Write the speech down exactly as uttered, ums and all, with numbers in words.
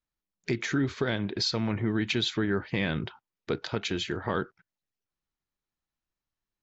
A true friend is someone who reaches for your hand, but touches your heart.